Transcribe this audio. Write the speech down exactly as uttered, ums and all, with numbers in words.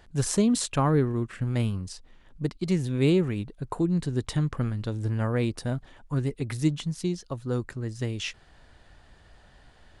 The same story route remains, but it is varied according to the temperament of the narrator or the exigencies of localization.